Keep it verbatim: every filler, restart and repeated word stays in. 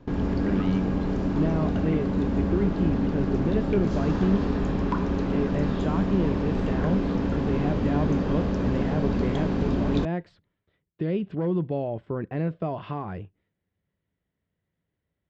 Now, the, the, the three keys, because the Minnesota Vikings, they, as shocking as this sounds, because they have Dalvin Cook and they have they have good running backs, they throw the ball for an N F L high